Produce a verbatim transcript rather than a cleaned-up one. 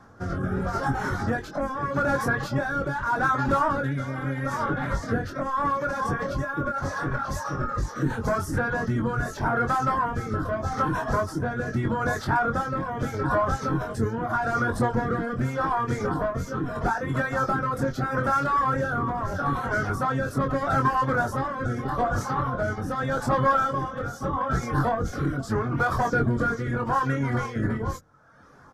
یک عمر تکیه به علم داری، یک عمر تکیه به باز دل دیوونه کربلا میخوام، باز دل دیوونه کربلا میخوام، تو حرم تو برو بیا میخوام، بریگه بنات کربلای ما، امضای تو با امام رضا میخوام، امضای تو با امام رضا میخوام، چون بخواه بگو بمیر ما میمیریم.